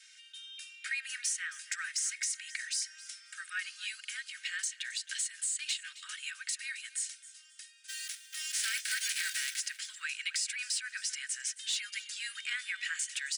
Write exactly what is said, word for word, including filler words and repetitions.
Premium sound drives six speakers, providing you and your passengers a sensational audio experience. Side curtain airbags deploy in extreme circumstances, shielding you and your passengers